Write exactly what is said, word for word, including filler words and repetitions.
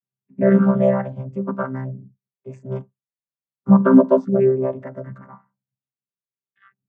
夜も寝られへんっていうことはないですね。もともとそういうやり方だから。